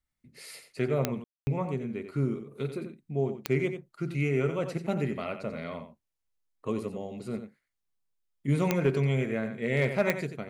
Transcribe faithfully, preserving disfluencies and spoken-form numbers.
제가 한번 궁금한 게 있는데, 그, 여튼, 뭐, 되게 그 뒤에 여러 가지 재판들이 많았잖아요. 거기서 뭐, 무슨, 윤석열 대통령에 대한, 예, 탄핵 재판,